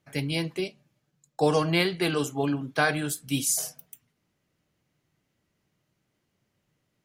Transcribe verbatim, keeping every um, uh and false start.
Teniente coronel de los voluntarios Diss.